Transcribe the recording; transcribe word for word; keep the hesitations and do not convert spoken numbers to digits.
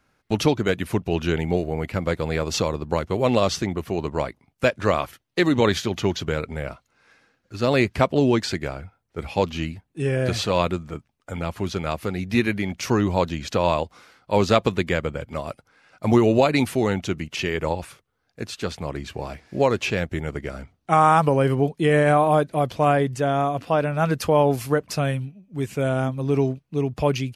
We'll talk about your football journey more when we come back on the other side of the break. But one last thing before the break. That draft, everybody still talks about it now. It was only a couple of weeks ago that Hodgie yeah. decided that enough was enough, and he did it in true Hodgie style. I was up at the Gabba that night, and we were waiting for him to be chaired off. It's just not his way. What a champion of the game. Uh, unbelievable. Yeah, I, I played uh, I played an under twelve rep team with um, a little little podgy